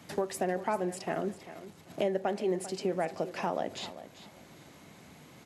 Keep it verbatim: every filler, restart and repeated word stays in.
Work Center Provincetown, and the Bunting Institute of Radcliffe College.